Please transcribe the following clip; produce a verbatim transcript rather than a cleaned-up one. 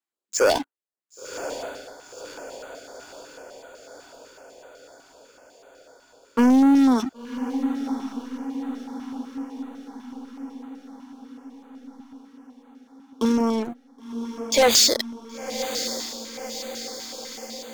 姐，嗯，嗯，确实。